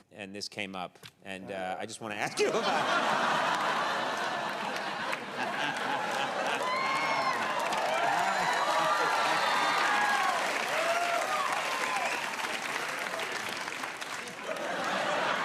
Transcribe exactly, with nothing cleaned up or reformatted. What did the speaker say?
and this came up, and uh, I just want to ask you about it.